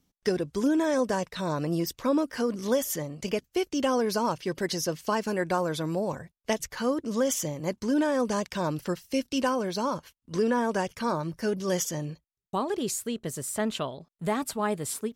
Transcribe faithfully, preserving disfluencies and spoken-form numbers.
Go to Blue Nile dot com and use promo code LISTEN to get fifty dollars off your purchase of five hundred dollars or more. That's code LISTEN at Blue Nile dot com for fifty dollars off. Blue Nile dot com, code LISTEN. Quality sleep is essential. That's why the Sleep